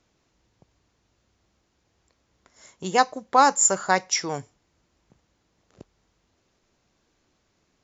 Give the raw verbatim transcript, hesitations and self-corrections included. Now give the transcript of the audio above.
я купаться хочу